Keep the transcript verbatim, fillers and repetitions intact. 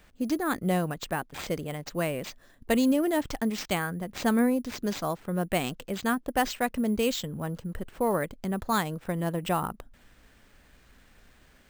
He did not know much about the city and its ways, but he knew enough to understand that summary dismissal from a bank is not the best recommendation one can put forward in applying for another job.